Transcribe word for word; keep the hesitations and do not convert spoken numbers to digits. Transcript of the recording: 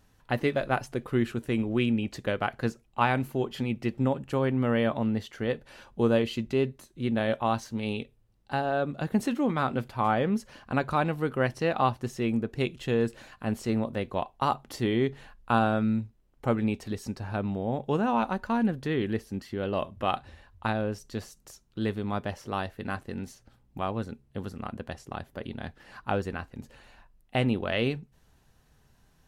I think that that's the crucial thing. We need to go back, because I unfortunately did not join Maria on this trip, although she did, you know, ask me um, a considerable amount of times, and I kind of regret it after seeing the pictures and seeing what they got up to. Um, probably need to listen to her more, although I, I kind of do listen to you a lot, but I was just living my best life in Athens. Well, I wasn't, it wasn't like the best life, but you know, I was in Athens. Anyway,